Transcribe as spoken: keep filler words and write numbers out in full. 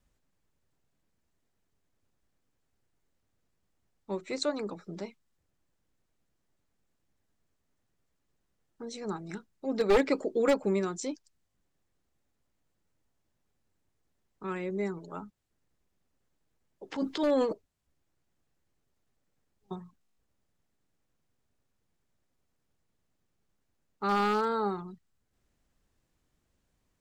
어, 퓨전인가 본데? 한식은 아니야? 어, 근데 왜 이렇게 고- 오래 고민하지? 아, 애매한 거야. 어, 보통, 어, 아,